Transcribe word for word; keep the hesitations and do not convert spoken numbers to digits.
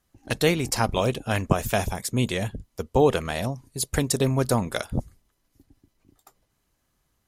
A daily tabloid owned by Fairfax Media, the "Border Mail", is printed in Wodonga.